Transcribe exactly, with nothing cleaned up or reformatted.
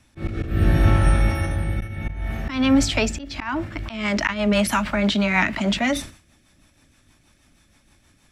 My name is Tracy Chow, and I am a software engineer at Pinterest.